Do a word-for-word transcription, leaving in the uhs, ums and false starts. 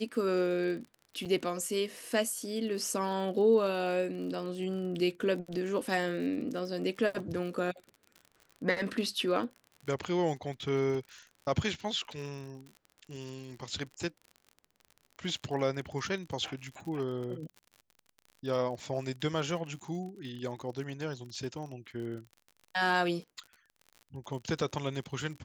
dit que tu dépensais facile cent euros euh, dans une des clubs de jour, enfin dans un des clubs, donc euh, même plus, tu vois. Mais après, ouais, on compte. euh, Après, je pense qu'on on partirait peut-être plus pour l'année prochaine parce que du coup, euh, il y a... enfin, on est deux majeurs du coup, et il y a encore deux mineurs, ils ont dix-sept ans, donc, euh, Ah oui. donc on va peut-être attendre l'année prochaine pour